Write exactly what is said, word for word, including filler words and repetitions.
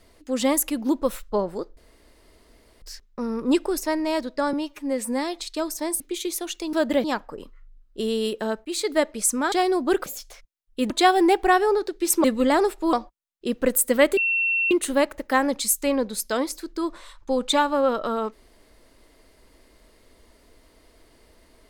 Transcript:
по женски глупав повод. Никой освен нея до този миг не знае, че тя освен се пише и с още въдре някой. И а, пише две писма, чайно обърквастите. И получава неправилното писмо. Деболянов по... И представете един човек така на честта и на достоинството получава... А...